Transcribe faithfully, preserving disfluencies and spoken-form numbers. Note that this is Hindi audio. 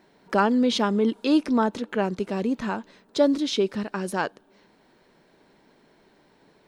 कांड में शामिल एकमात्र क्रांतिकारी था चंद्रशेखर आजाद।